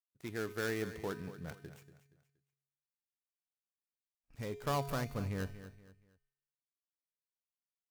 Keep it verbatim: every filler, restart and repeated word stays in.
to hear a very important message. Hey, Carl Franklin here.